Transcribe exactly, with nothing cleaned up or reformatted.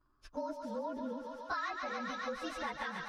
Cost road ਨੂੰ ਪਾਰ ਕਰਨ ਦੀ ਕੋਸ਼ਿਸ਼ ਕਰਦਾ ਹਾਂ।